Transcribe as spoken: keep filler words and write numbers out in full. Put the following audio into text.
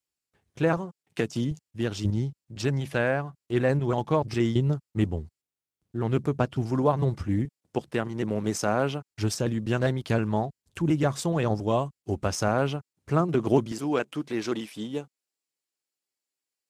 Claire, Cathy, Virginie, Jennifer, Hélène ou encore Jane, mais bon. L'on ne peut pas tout vouloir non plus. Pour terminer mon message, je salue bien amicalement tous les garçons et envoie, au passage, plein de gros bisous à toutes les jolies filles.